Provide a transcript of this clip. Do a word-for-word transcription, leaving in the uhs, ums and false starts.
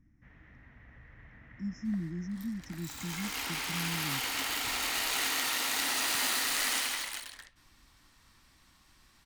Афина, я забыла тебе сказать, сколько мне лет.